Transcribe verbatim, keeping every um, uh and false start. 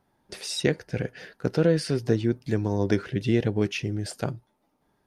в секторы, которые создают для молодых людей рабочие места.